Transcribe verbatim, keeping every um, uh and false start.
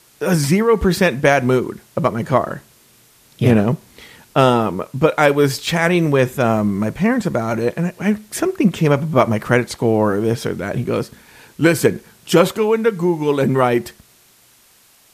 a zero percent bad mood about my car, yeah. you know? Um, but I was chatting with um, my parents about it, and I, I, something came up about my credit score or this or that. He goes, listen, just go into Google and write